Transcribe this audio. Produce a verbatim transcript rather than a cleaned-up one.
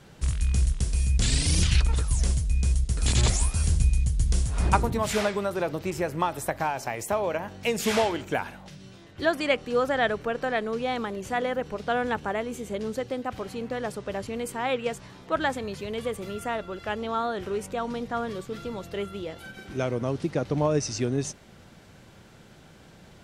A continuación, algunas de las noticias más destacadas a esta hora en su móvil Claro. Los directivos del aeropuerto La Nubia de Manizales reportaron la parálisis en un setenta por ciento de las operaciones aéreas por las emisiones de ceniza del volcán Nevado del Ruiz, que ha aumentado en los últimos tres días. La aeronáutica ha tomado decisiones